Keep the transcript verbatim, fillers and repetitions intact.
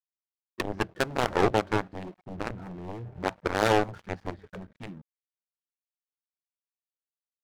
Im September eroberte die Qingan-Armee nach Belagerung schließlich Anqing.